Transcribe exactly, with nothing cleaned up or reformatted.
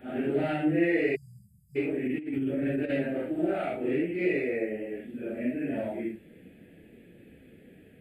domande diffusamente nella procura, quelli che sicuramente ne ho visto.